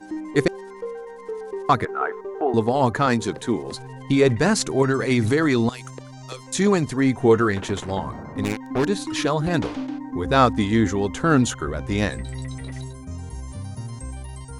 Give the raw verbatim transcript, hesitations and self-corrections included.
If a pocket knife full of all kinds of tools, he had best order a very light one of two and three quarter inches long and a tortoise shell handle, without the usual turn screw at the end.